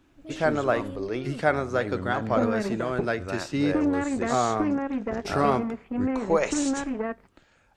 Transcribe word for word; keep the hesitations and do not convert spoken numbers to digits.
He kind of like he kind of like a grandpa to us, you know, and like to see um, Trump request